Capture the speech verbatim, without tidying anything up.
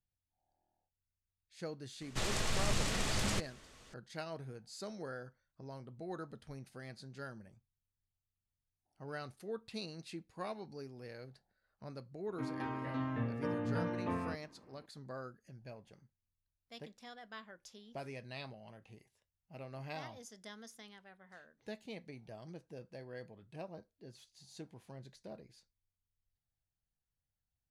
showed that she most probably spent her childhood somewhere along the border between France and Germany. Around fourteen, she probably lived on the borders area of either Germany, France, Luxembourg, and Belgium. They, they can tell that by her teeth? By the enamel on her teeth. I don't know how. That is the dumbest thing I've ever heard. That can't be dumb if the, they were able to tell it. It's super forensic studies.